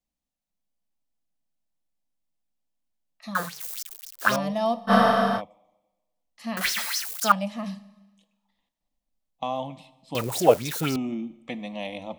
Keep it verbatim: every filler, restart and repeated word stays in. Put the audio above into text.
ค่ะ อแา ล้ว แล้ว ครับ ค่ะ ก่อนเลยค่ะ อ๋อ ส่วนขวดนี่คือเป็นยังไงครับ?